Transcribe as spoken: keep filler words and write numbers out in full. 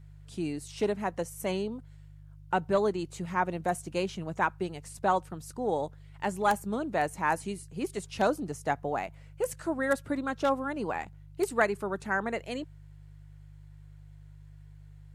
accused should have had the same ability to have an investigation without being expelled from school as Les Moonves has. He's he's just chosen to step away. His career is pretty much over anyway. He's ready for retirement at any